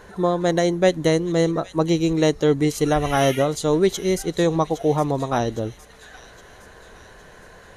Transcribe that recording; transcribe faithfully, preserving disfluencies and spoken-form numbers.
mo, may na-invite din, may magiging letter B sila mga idol. So which is ito yung makukuha mo mga idol.